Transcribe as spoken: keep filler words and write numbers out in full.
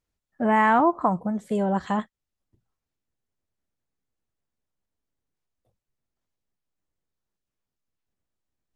แล้วของคุณฟิลล่ะคะ